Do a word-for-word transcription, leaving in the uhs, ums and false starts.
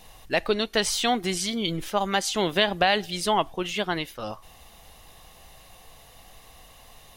La connotation désigne une formation verbale visant à produire un effort.